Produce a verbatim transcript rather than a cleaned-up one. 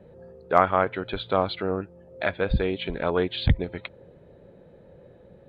dihydrotestosterone, F S H and L H significant.